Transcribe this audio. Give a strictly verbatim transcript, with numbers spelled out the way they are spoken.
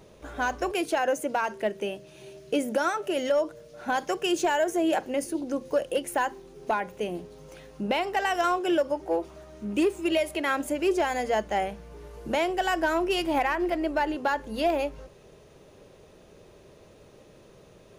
हाथों के इशारों से बात करते हैं। इस गांव के लोग हाथों के इशारों से ही अपने सुख दुख को एक साथ बांटते हैं। बैंकला गांव के लोगों को डीप विलेज के नाम से भी जाना जाता है। बैंकला गांव की एक हैरान करने वाली बात यह है